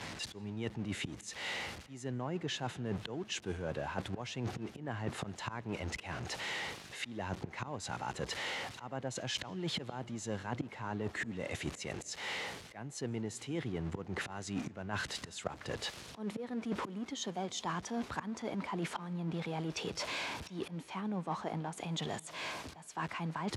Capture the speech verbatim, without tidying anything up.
dominierten die Feeds. Diese neu geschaffene Doge-Behörde hat Washington innerhalb von Tagen entkernt. Viele hatten Chaos erwartet. Aber das Erstaunliche war diese radikale, kühle Effizienz. Ganze Ministerien wurden quasi über Nacht disrupted. Und während die politische Welt starrte, brannte in Kalifornien die Realität. Die Inferno-Woche in Los Angeles. Das war kein Wald.